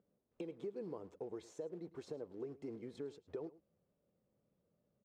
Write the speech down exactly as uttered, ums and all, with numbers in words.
In a given month, over seventy percent of LinkedIn users don't